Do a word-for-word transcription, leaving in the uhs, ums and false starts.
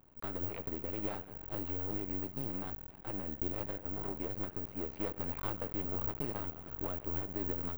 قال الهيئة الإدارية الجهوي بيوم الدين أن البلاد تمر بأزمة سياسية حادة وخطيرة وتهدد